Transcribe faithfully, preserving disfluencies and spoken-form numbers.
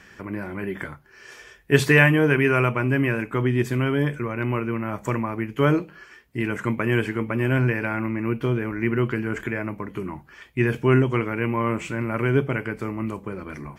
La Manera de América. Este año, debido a la pandemia del COVID diecinueve, lo haremos de una forma virtual y los compañeros y compañeras leerán un minuto de un libro que ellos crean oportuno. Y después lo colgaremos en las redes para que todo el mundo pueda verlo.